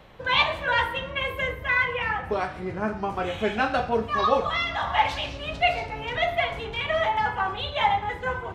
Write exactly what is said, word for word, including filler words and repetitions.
Superfluas, innecesarias. Paquelar, María Fernanda, por favor. No puedo permitirte que te lleves el dinero de la familia, de nuestro futuro.